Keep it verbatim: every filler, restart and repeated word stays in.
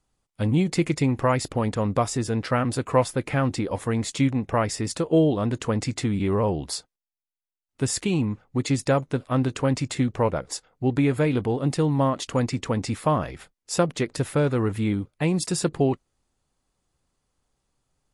A new ticketing price point on buses and trams across the county offering student prices to all under twenty-two-year-olds. The scheme, which is dubbed the Under twenty-two Products, will be available until March twenty twenty-five, subject to further review, aims to support